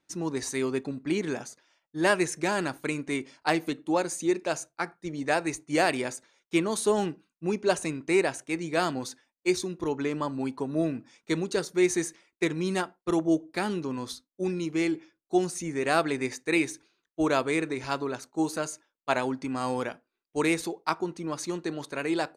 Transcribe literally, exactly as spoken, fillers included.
mismo deseo de cumplirlas, la desgana frente a efectuar ciertas actividades diarias que no son muy placenteras, que digamos, es un problema muy común, que muchas veces termina provocándonos un nivel considerable de estrés por haber dejado las cosas para última hora. Por eso, a continuación te mostraré la